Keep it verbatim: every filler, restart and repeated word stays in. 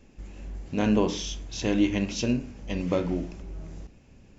Nandos Sally Hansen and Baggu